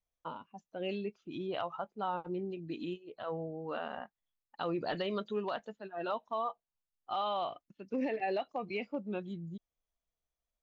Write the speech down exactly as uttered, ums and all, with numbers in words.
هستغلك في ايه او هطلع منك بايه او او يبقى دايما طول الوقت في العلاقة. اه في طول العلاقة بياخد ما بيدي.